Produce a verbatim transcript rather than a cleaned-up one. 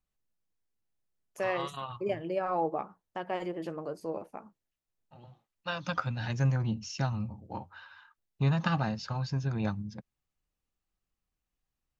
再撒啊，一点料吧，大概就是这么个做法。哦，那那可能还真的有点像哦我原来大阪烧是这个样子。